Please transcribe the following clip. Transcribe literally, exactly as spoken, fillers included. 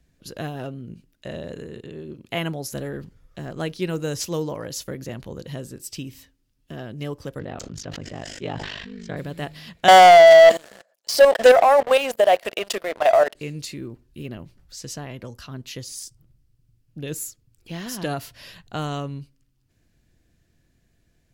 um, uh, animals that are uh, like, you know, the slow loris, for example, that has its teeth uh, nail clippered out and stuff like that. Yeah, sorry about that. Uh, so there are ways that I could integrate my art into, you know, societal consciousness yeah. stuff. Um,